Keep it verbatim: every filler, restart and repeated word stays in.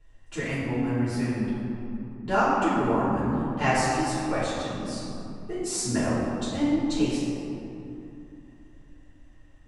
Tranquilman resumed. Doctor Gorman asked his questions, then smelled and tasted.